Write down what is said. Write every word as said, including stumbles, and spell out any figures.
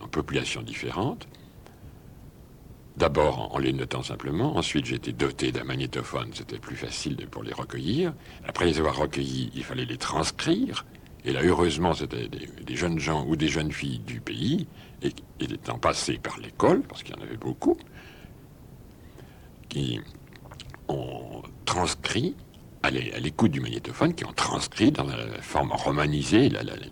en populations différentes. D'abord en les notant simplement. Ensuite, j'ai été doté d'un magnétophone. C'était plus facile de, pour les recueillir. Après les avoir recueillis, il fallait les transcrire. Et là, heureusement, c'était des, des jeunes gens ou des jeunes filles du pays, et, et étant passés par l'école, parce qu'il y en avait beaucoup, qui ont transcrit, à l'écoute du magnétophone, qui ont transcrit dans la forme romanisée, la, la,